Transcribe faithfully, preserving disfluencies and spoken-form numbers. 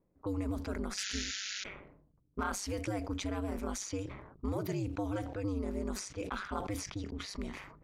kouny motornosti. Má světlé kučeravé vlasy, modrý pohled plný nevinnosti a chlapecký úsměv.